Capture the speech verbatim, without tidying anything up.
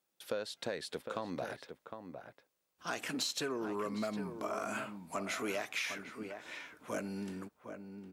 First taste of combat. Of combat. I can still I can remember, still remember one's reaction, one's reaction when when.